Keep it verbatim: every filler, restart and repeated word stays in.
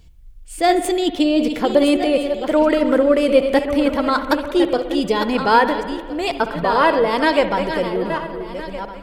सनसनीखेज खबरें ते त्रोड़े मरोड़े दे तत्थें थमां अक्की पक्की जाने बाद में अखबार लैना गै बंद करी ओड़ा।